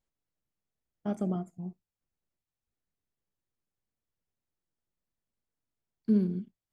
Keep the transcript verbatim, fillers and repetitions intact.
맞아, 맞아. 음.